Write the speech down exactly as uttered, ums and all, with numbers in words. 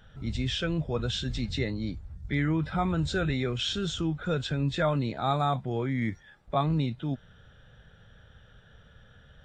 以及生活的实际建议。比如他们这里有世俗课程教你阿拉伯语，帮你读